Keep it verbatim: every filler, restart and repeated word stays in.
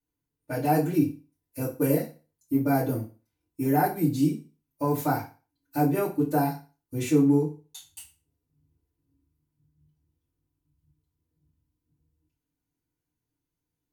Badagry, Ẹ̀pẹ́, Ìbàdàn, Ìrágbìjí, Ọ̀fà, Abẹ́òkúta, Òṣogbo.